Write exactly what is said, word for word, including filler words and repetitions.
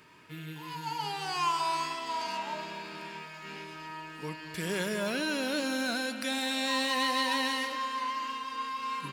उठ गए